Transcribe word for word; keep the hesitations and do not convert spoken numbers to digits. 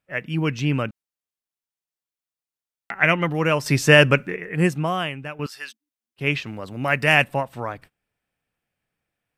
at Iwo Jima. I don't remember what else he said, but in his mind, that was his justification was, well, my dad fought for Riker.